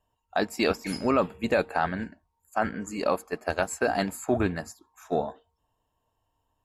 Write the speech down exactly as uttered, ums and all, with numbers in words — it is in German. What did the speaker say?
Als sie aus dem Urlaub wiederkamen, fanden sie auf der Terrasse ein Vogelnest vor.